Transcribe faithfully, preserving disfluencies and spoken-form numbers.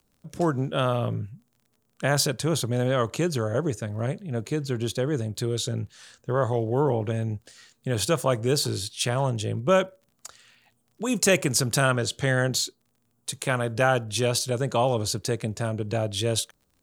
important um, asset to us. I mean, our kids are our everything, right? You know, kids are just everything to us, and they're our whole world. And, you know, stuff like this is challenging. But we've taken some time as parents to kind of digest it. I think all of us have taken time to digest